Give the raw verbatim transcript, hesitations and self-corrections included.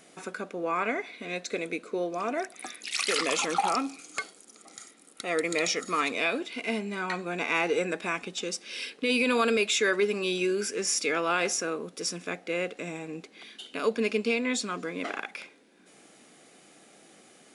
half a cup of water, and it's going to be cool water. Let's get a measuring cup. I already measured mine out, and now I'm going to add in the packages. Now you're going to want to make sure everything you use is sterilized, so disinfect it, and now open the containers and I'll bring it back.